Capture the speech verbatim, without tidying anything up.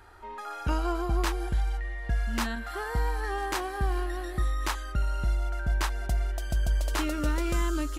Oh, nah. Here I am again.